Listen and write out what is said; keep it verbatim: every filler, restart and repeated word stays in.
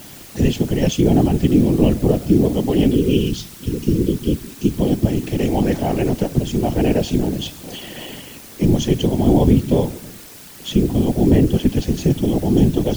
de su creación ha mantenido un rol proactivo proponiendo ideas, diciendo qué tipo de país queremos dejarle a nuestras próximas generaciones. Hemos hecho, como hemos visto, cinco documentos, este es el sexto documento que